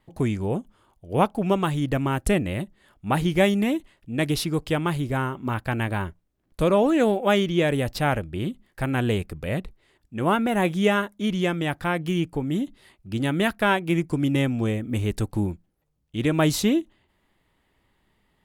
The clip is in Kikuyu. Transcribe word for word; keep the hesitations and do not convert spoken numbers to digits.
kũigwo gwa kuma mahinda ma tene mahiga-inĩ na gĩcigo kĩa mahiga makanaga. Toro ũyũ wa iria rĩa Chalby kana lake bed nĩ wameragia iria mĩaka ngiri ikũmi nginya mĩaka ngiri ikũmi na ĩmwe mĩhĩtũku. Irĩma ici